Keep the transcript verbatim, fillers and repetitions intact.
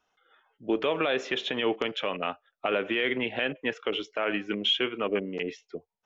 "Budowla jest jeszcze nieukończona, ale wierni chętnie skorzystali z mszy w nowym miejscu."